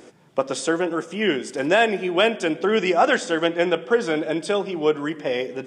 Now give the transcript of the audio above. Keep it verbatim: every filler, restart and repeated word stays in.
But the servant refused, and then he went and threw the other servant in the prison until he would repay the